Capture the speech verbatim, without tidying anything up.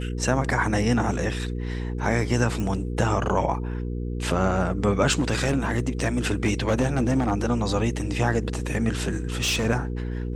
سمكة حنينة على الآخر، حاجة كده في منتهى الروعة. فمببقاش متخيل ان الحاجات دي بتتعمل في البيت. وبعدين احنا دايما عندنا نظرية ان في حاجات بتتعمل في, ال- في الشارع